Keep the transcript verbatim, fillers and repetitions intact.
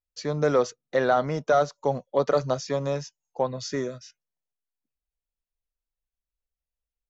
de los elamitas con otras naciones conocidas.